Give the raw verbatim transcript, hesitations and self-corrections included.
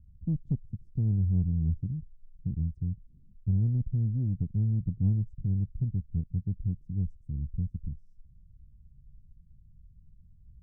"Two chips that stay in your head and listen," he answered, "and let me tell you that only the greatest kind of tenderfoot ever takes risks on a precipice."